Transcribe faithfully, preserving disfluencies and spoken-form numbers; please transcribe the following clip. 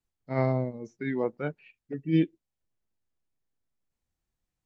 हाँ सही बात है क्योंकि